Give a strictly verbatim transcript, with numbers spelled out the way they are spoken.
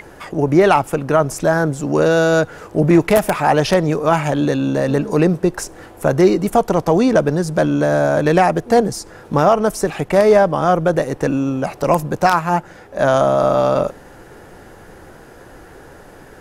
وبيلعب في الجراند سلامز وبيكافح علشان يؤهل للأولمبيكس، فدي دي فترة طويلة بالنسبة للاعب التنس. ميار نفس الحكاية، ميار بدأت الاحتراف بتاعها آه